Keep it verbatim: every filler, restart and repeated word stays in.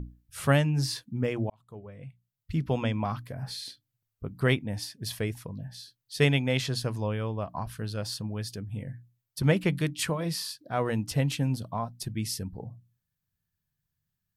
Friends may walk away. People may mock us, but greatness is faithfulness. Saint Ignatius of Loyola offers us some wisdom here. To make a good choice, our intentions ought to be simple.